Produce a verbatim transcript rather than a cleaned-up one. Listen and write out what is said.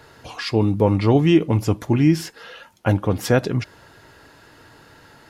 Schon Bon Jovi und The Police ein Konzert im